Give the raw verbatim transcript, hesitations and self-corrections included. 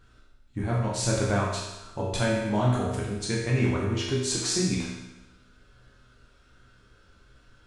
You have not set about obtaining my confidence in any way which could succeed.